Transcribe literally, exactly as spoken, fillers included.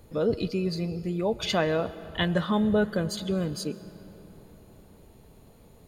Well, it is in the Yorkshire and the Humber constituency.